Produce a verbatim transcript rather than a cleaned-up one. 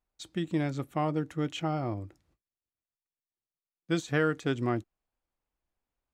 speaking as a father to a child. This heritage, my